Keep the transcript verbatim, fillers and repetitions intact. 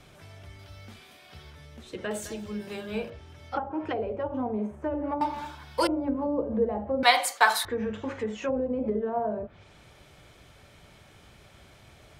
Je sais pas si vous le verrez. Par contre, l'highlighter, j'en mets seulement au niveau de la pommette parce que je trouve que sur le nez déjà... Euh...